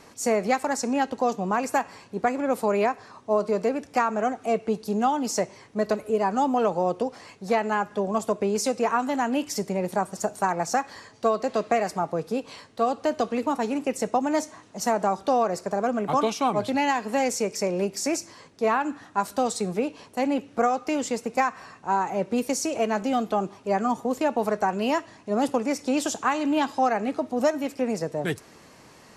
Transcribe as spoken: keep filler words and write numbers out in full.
σε διάφορα σημεία του κόσμου. Μάλιστα, υπάρχει πληροφορία ότι ο Ντέιβιντ Κάμερον επικοινώνησε με τον Ιρανό ομολογό του για να του γνωστοποιήσει ότι αν δεν ανοίξει την Ερυθρά θάλασσα, τότε το πέρασμα από εκεί, τότε το πλήγμα θα γίνει και τις επόμενες σαράντα οκτώ ώρες. Καταλαβαίνουμε λοιπόν ότι είναι ραγδαίες οι εξελίξεις και αν αυτό συμβεί, θα είναι η πρώτη ουσιαστικά α, επίθεση εναντίον των Ιρανών Χούθι από Βρετανία, ΗΠΑ και ίσως άλλη μια χώρα, Νίκο, που δεν διευκρινίζεται. Ναι.